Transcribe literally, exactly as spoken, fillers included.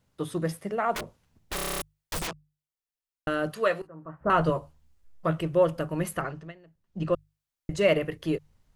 super stellato. Uh, tu hai avuto un passato qualche volta come stuntman di cose leggere perché